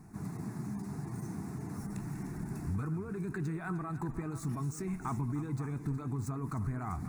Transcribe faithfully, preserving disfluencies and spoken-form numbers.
Bermula dengan kejayaan merangkul Piala Subangsih apabila jaringan tunggal Gonzalo Cabrera